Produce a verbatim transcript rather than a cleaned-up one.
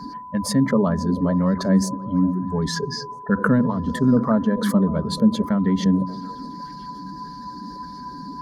and centralizes minoritized youth voices. Her current longitudinal projects, funded by the Spencer Foundation,